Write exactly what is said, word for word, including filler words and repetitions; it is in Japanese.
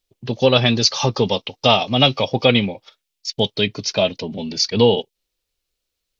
どこら辺ですか？白馬とか、まあなんか他にもスポットいくつかあると思うんですけど、